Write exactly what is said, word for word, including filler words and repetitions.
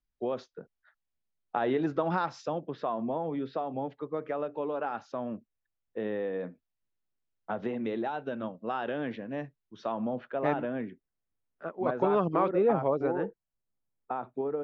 costa. Aí eles dão ração pro salmão e o salmão fica com aquela coloração é, avermelhada, não, laranja, né? O salmão fica laranja. É, a cor normal cor, dele é rosa, cor, né? A cor